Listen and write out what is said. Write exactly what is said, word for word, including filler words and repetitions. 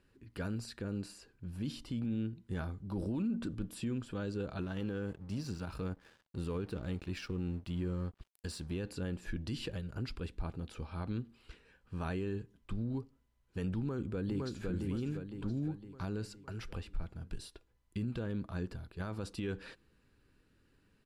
ganz, ganz wichtigen ja, Grund, beziehungsweise alleine diese Sache sollte eigentlich schon dir es wert sein, für dich einen Ansprechpartner zu haben, weil du, wenn du mal überlegst, für wen du alles Ansprechpartner bist in deinem Alltag, ja, was dir